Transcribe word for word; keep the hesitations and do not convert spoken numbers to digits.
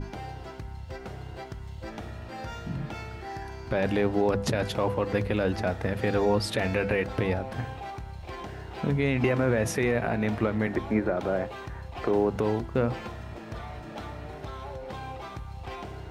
पहले वो अच्छा अच्छा ऑफर देके ललचाते हैं, फिर वो स्टैंडर्ड रेट पे ही आते हैं। क्योंकि इंडिया में वैसे ही अनएम्प्लॉयमेंट इतनी ज़्यादा है, तो तो